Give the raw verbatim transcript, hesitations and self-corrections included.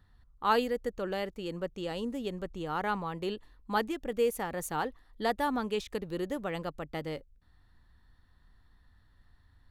ஆயிரத்து தொள்ளாயிரத்து எண்பத்தி ஐந்து எண்பத்தி ஆறாம் ஆண்டில் மத்தியப் பிரதேச அரசால் லதா மங்கேஷ்கர் விருது வழங்கப்பட்டது.